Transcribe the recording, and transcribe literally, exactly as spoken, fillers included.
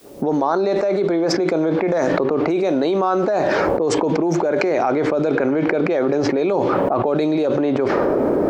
वो मान लेता है कि प्रीवियसली कन्विक्टेड है तो तो ठीक है, नहीं मानता है तो उसको प्रूव करके आगे फर्दर कन्विक्ट करके एविडेंस ले लो, अकॉर्डिंगली अपनी जो